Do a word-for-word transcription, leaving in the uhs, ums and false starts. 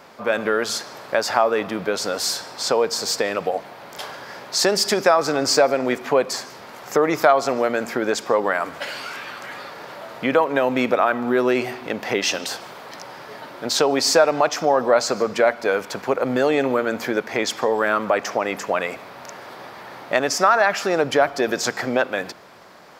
vendors as how they do business, so it's sustainable. Since two thousand seven, we've put thirty thousand women through this program. You don't know me, but I'm really impatient. And so we set a much more aggressive objective to put a million women through the PACE program by twenty twenty. And it's not actually an objective, it's a commitment.